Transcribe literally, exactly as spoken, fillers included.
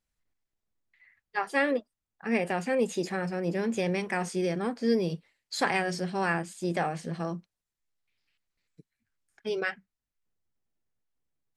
早上你 OK，早上你起床的时候，你就用洁面膏洗脸哦，就是你刷牙的时候啊，洗澡的时候，可以吗？